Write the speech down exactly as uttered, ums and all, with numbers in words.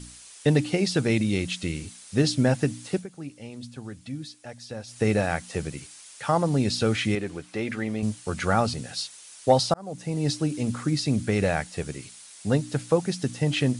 In the case of A D H D, this method typically aims to reduce excess theta activity, commonly associated with daydreaming or drowsiness, while simultaneously increasing beta activity, linked to focused attention